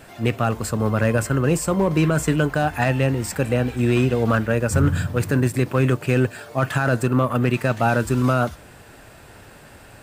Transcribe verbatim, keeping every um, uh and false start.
नेपालको समूहमा रहेका छन् भने समूह बी मा श्रीलङ्का, आयरल्यान्ड, स्कटल्यान्ड, युएई र ओमान रहेका छन्। वेस्ट इन्डिजले पहिलो खेल अठार जुनमा अमेरिका, बाह्र जुनमा